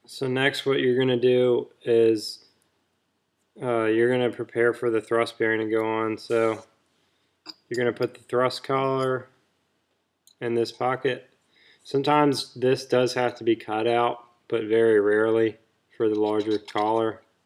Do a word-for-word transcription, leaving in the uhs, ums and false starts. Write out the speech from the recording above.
So next what you're going to do is uh, you're going to prepare for the thrust bearing to go on. So you're going to put the thrust collar in this pocket. Sometimes this does have to be cut out, but very rarely for the larger collar.